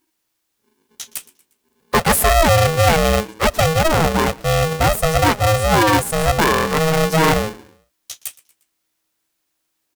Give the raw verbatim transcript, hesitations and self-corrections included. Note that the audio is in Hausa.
A ƙasar Najeriya ne ake yawan baƙi don su ji daɗin zuwa su zuba hannun jari.